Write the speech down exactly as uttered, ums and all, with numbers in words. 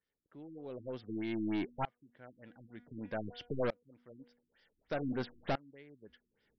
School will host the Africa and African Diaspora Conference starting this Sunday, the